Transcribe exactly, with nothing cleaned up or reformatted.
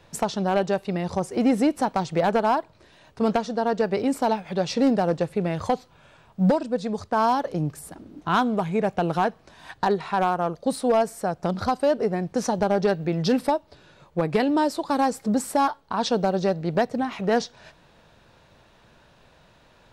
خمسة عشر درجة فيما يخص إيديزي، تسعة عشر بأدرار، ثمانية عشر درجة بإن صلاح، واحد وعشرين درجة فيما يخص برج برج مختار إنكس. عن ظهيرة الغد الحرارة القصوى ستنخفض، إذا تسع درجات بالجلفة وقلمة، سوق راس تبسة، عشر درجات ببتنة، أحد عشر